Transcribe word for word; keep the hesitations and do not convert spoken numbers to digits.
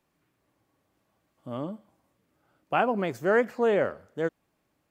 Huh? Bible makes very clear. There's